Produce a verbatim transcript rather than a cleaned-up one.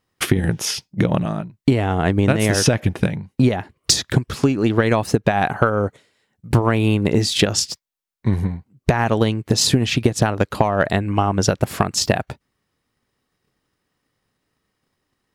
interference going on. Yeah, I mean, that's they the are, second thing. Yeah, completely right off the bat, her brain is just mm-hmm. battling as soon as she gets out of the car and mom is at the front step.